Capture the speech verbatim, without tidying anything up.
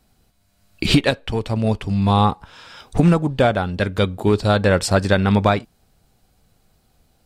hidhattoota mootummaa humna guddaadhaan dargaggoota dararsaa jiran nama baay'ee